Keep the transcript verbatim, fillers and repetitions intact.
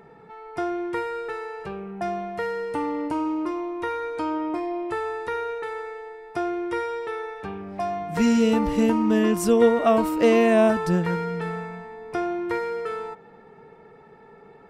Wie im Himmel, so auf Erden.